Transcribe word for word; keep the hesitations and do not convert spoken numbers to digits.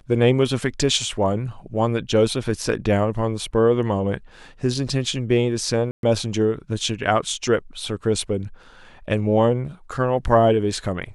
The name was a fictitious one, one that Joseph had set down upon the spur of the moment, his intention being to send a messenger that should outstrip Sir Crispin and warn Colonel Pride of his coming.